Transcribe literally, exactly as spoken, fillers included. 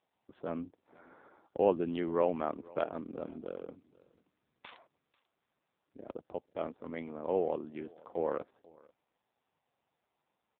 and all the new romance bands and uh, yeah, the pop bands from England all used chorus.